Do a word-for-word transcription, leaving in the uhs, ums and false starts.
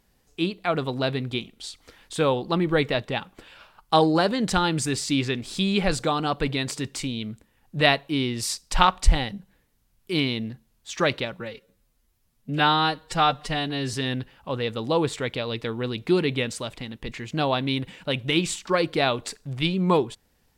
eight out of eleven games. So let me break that down. eleven times this season, he has gone up against a team that is top ten in strikeout rate. Not top ten as in, oh, they have the lowest strikeout, like they're really good against left-handed pitchers. No, I mean, like they strike out the most